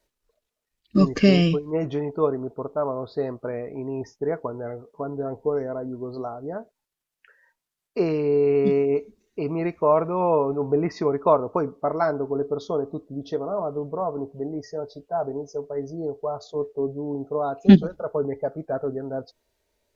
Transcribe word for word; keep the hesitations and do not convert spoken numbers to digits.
Quindi Ok. comunque i miei genitori mi portavano sempre in Istria quando, era- quando ancora era Jugoslavia e, e mi ricordo, un bellissimo ricordo, poi parlando con le persone tutti dicevano, no, ma Dubrovnik, bellissima città, bellissimo paesino, qua sotto, giù in Croazia, eccetera, poi mi è capitato di andarci